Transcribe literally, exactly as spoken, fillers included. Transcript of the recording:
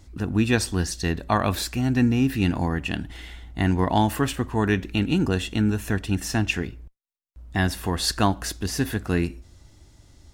that we just listed are of Scandinavian origin, and were all first recorded in English in the thirteenth century. As for skulk specifically,